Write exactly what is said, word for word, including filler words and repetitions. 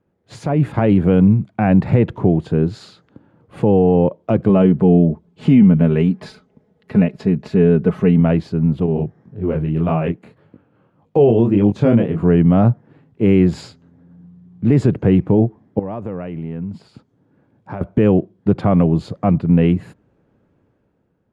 safe haven and headquarters for a global human elite connected to the Freemasons or whoever you like. Or the alternative rumour is lizard people or other aliens have built the tunnels underneath